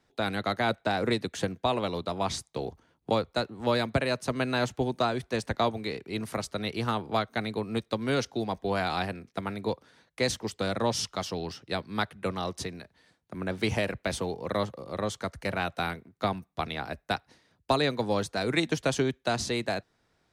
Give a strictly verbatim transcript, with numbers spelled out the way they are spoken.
joka käyttää yrityksen palveluita vastuu. Voidaan periaatteessa mennä, jos puhutaan yhteistä kaupunki-infrasta, niin ihan vaikka niin kuin nyt on myös kuuma puheenaihe, tämä niin kuin keskustojen roskasuus ja McDonaldsin tämmöinen viherpesu, ros, roskat kerätään kampanja, että paljonko voi sitä yritystä syyttää siitä, että